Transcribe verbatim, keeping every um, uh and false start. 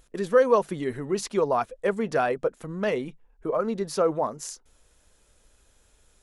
It is very well for you who risk your life every day, but for me, who only did so once,